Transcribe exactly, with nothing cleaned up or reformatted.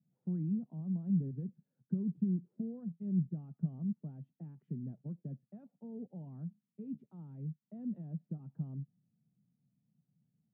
free online visit. Go to forhims.com slash action network. That's F O R H I M S dot com